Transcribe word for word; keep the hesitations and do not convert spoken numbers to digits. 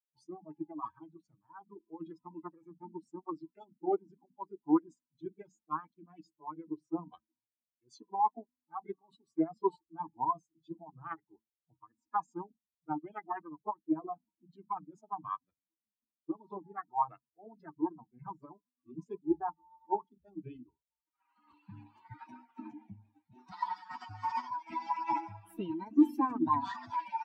samba aqui pela Rádio Senado. Hoje estamos apresentando sambas de cantores e compositores de destaque na história do samba. Este bloco abre com sucessos na voz de Monarco, com participação da velha guarda da Portela e de Vanessa da Mata. Vamos ouvir agora Onde a Dor Não Tem Razão e, em seguida, O Quitandeiro. Cena do samba.